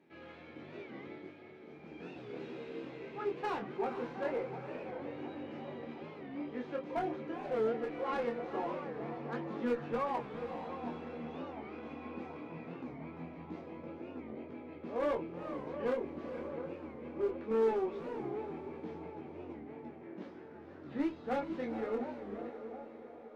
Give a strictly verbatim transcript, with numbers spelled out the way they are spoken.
Twenty times what to say. You're supposed to turn the clients on. That's your job. Oh, you. We're closed. Keep touching you.